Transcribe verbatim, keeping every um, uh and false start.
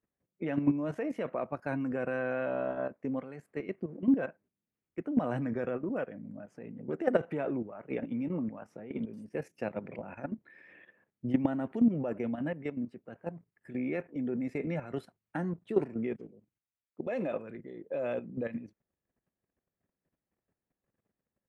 Yang menguasai siapa? Apakah negara Timor Leste itu? Enggak. Itu malah negara luar yang menguasainya. Berarti ada pihak luar yang ingin menguasai Indonesia secara perlahan. Gimanapun bagaimana dia menciptakan create Indonesia ini harus hancur gitu loh. Kebayang nggak Pak Riki? Uh, Danis?